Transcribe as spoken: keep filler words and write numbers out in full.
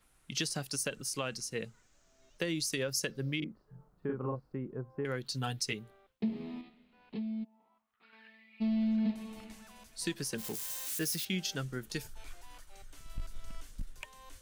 You just have to set the sliders here. There you see I've set the mute to a velocity of zero to nineteen. Super simple. There's a huge number of different